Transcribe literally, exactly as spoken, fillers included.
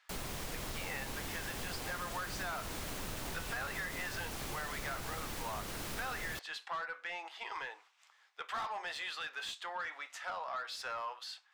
Again, because it just never works out. The failure isn't where we got roadblocked. Failure is just part of being human. The problem is usually the story we tell ourselves